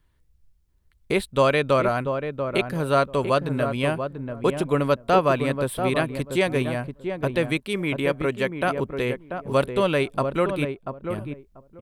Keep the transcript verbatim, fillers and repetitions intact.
ਇਸ ਦੌਰੇ ਦੌਰਾਨ ਇੱਕ ਹਜ਼ਾਰ ਤੋਂ ਵੱਧ ਨਵੀਆਂ, ਉੱਚ ਗੁਣਵੱਤਾ ਵਾਲੀਆਂ ਤਸਵੀਰਾਂ ਖਿੱਚੀਆਂ ਗਈਆਂ ਅਤੇ ਵਿਕੀਮੀਡੀਆ ਪ੍ਰੋਜੈਕਟਾਂ ਉੱਤੇ ਵਰਤੋਂ ਲਈ ਅਪਲੋਡ ਕੀਤੀਆਂ ਗਈਆਂ।